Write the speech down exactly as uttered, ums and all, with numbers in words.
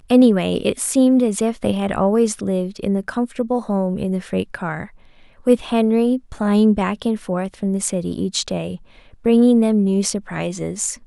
Anyway, it seemed as if they had always lived in the comfortable home in the freight car, with Henry plying back and forth from the city each day, bringing them new surprises.